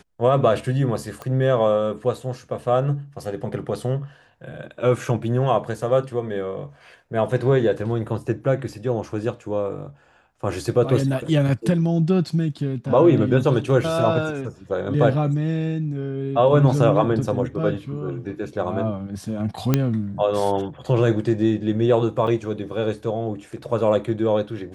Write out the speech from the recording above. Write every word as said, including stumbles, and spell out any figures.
Ouais, bah je te dis, moi c'est fruits de mer, euh, poisson, je suis pas fan. Enfin, ça dépend quel poisson. Euh, œufs, champignons, après ça va, tu vois. Mais, euh, mais en fait, ouais, il y a tellement une quantité de plats que c'est dur d'en choisir, tu vois. euh. Enfin, je sais pas, Ouais, toi, il y c'est en a, quoi? il y en a tellement d'autres, mec. Euh, Bah T'as oui, mais bien les sûr, mais tu vois, je sais, en fait, pizzas, c'est ça, euh, ça savais même les pas. ramen, euh, Ah ouais, non, les ça omelettes, ramène, toi ça, moi je t'aimes peux pas pas, du tu tout. Je vois. déteste les ramen. Ah, mais c'est incroyable. Oh non, pourtant j'en ai goûté des, les meilleurs de Paris, tu vois, des vrais restaurants où tu fais trois heures la queue dehors et tout. J'ai